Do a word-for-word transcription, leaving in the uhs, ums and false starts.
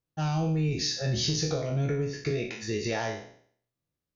naw mis yn Llys y Goron yn Rywydd Grug ddydd Iau.